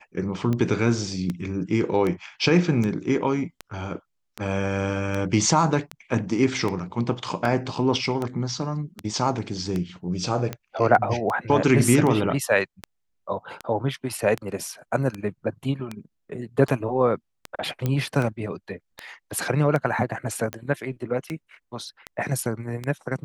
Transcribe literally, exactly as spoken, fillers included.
المفروض بتغذي ال إيه آي. شايف ان ال إيه آي آه آه بيساعدك قد ايه في شغلك، وانت بتخ... قاعد تخلص شغلك مثلا، بيساعدك ازاي وبيساعدك هو لا هو احنا بقدر لسه كبير ولا مش لا؟ بيساعدني. اه هو مش بيساعدني لسه، انا اللي بديله ال- الداتا اللي هو عشان يشتغل بيها قدام. بس خليني اقول لك على حاجه احنا استخدمناه في ايه دلوقتي. بص، احنا استخدمناه في حاجات